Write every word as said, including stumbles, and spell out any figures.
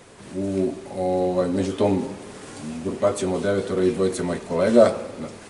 u, ovaj, među tom grupacijom od devetoro i dvojice mojih kolega.